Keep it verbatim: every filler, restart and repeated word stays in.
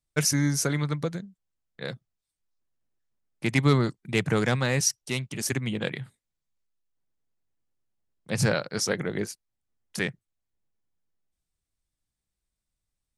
ver si salimos de empate. Ya. ¿Qué tipo de, de programa es ¿Quién quiere ser millonario? Esa, esa creo que es. Sí.